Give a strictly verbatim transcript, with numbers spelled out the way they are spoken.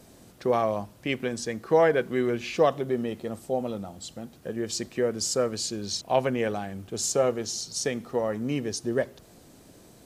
to our people in Saint Croix that we will shortly be making a formal announcement that we have secured the services of an airline to service Saint Croix Nevis direct.